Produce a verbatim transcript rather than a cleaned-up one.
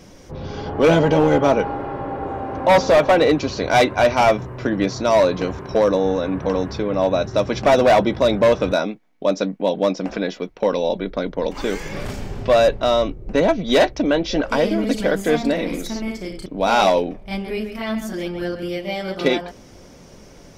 Whatever, don't worry about it. Also, I find it interesting. I, I have previous knowledge of Portal and Portal two and all that stuff, which, by the way, I'll be playing both of them. Once I'm, well, once I'm finished with Portal, I'll be playing Portal two. But, um, they have yet to mention either of the characters' names. Wow. And brief counseling will be available. Kate.